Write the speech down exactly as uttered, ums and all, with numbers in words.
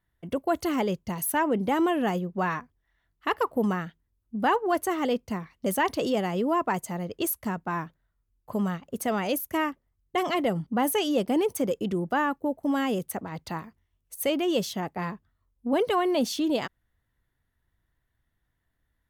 duk wata halitta samun damar rayuwa. Haka kuma, babu wata halitta da za ta iya rayuwa ba tare da iska ba, kuma ita ma iska ɗan adam ba zai iya ganinta da ido ba ko kuma ya taɓa ta, sai dai ya shaƙa, wanda wannan shi ne